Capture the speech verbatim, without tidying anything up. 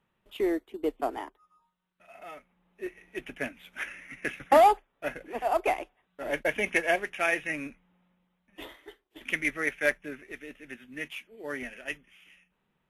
What's your two bits on that? Uh, it, it depends. Oh, okay. I, I think that advertising can be very effective if it's, if it's niche oriented. I,